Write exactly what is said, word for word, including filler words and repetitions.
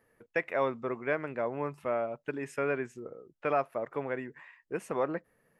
التك او البروجرامنج عموما، فطلع سالاريز، طلع في ارقام غريبه. لسه بقول لك